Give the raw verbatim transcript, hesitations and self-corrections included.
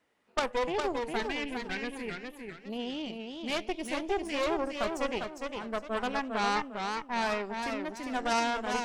நீ நேத்துக்கு செஞ்சிருந்தே ஒரு பச்சடி, அந்த புடலங்கா சின்ன சின்னதா